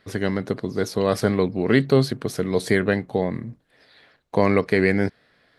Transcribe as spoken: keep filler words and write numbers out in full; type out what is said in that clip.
Básicamente, pues de eso hacen los burritos y pues se los sirven con, con lo que vienen.